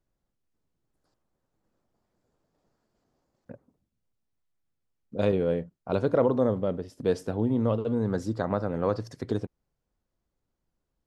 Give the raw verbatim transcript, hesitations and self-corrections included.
ايوه ايوه، على فكره برضه انا ب- بست- بيستهويني النوع ده من المزيكا عامه، اللي هو تفت فكره